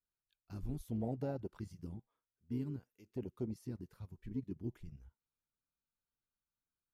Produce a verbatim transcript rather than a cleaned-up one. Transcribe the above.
Avant son mandat de président, Byrne était le commissaire des travaux publics de Brooklyn.